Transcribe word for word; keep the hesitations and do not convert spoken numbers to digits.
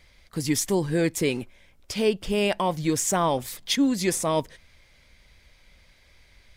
because you're still hurting. Take care of yourself. Choose yourself.